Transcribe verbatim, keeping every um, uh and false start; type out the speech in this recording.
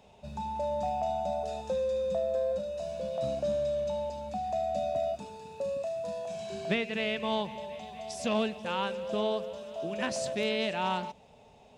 Vedremo soltanto una sfera